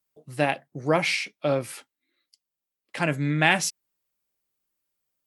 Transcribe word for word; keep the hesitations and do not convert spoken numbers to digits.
that rush of kind of mass